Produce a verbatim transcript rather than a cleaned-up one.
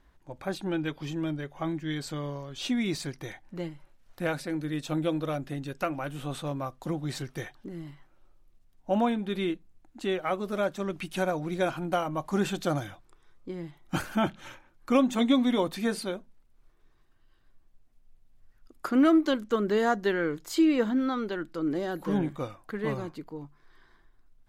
뭐 팔십 년대, 구십 년대 광주에서 시위 있을 때 네. 대학생들이 전경들한테 이제 딱 마주서서 막 그러고 있을 때 네. 어머님들이 이제 아그들아 절로 비켜라 우리가 한다 막 그러셨잖아요. 예. 그럼 전경들이 어떻게 했어요? 그놈들도 내 아들, 시위한 놈들도 내 아들. 그러니까요. 그래가지고 어.